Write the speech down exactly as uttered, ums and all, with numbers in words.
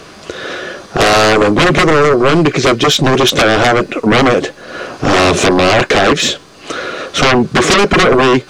Um, I'm going to give it a little run because I've just noticed that I haven't run it uh, from my archives. So before I put it away,